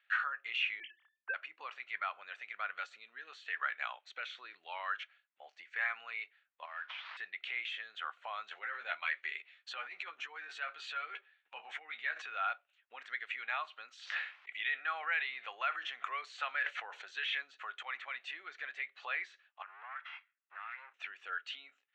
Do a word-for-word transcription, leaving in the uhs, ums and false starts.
current issues that people are thinking about when they're thinking about investing in real estate right now, especially large multifamily, large syndications or funds or whatever that might be. So I think you'll enjoy this episode. But before we get to that, I wanted to make a few announcements. If you didn't know already, the Leverage and Growth Summit for Physicians for twenty twenty-two is going to take place on March ninth through thirteenth.